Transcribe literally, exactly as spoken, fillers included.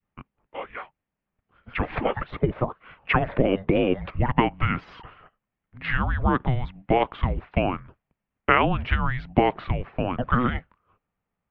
Uh, yeah. Joe Flum is over. Joe Flum bombed. What about this? Jerry Recco's Box O Fun. Al and Jerry's Box O Fun. Okay.